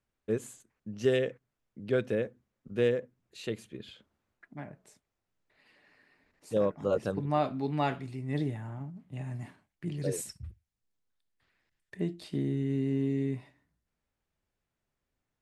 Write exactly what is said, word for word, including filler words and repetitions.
S, C. Goethe, D. Shakespeare. Evet. Cevap zaten. Bunlar, bunlar bilinir ya. Yani biliriz. Evet. Peki.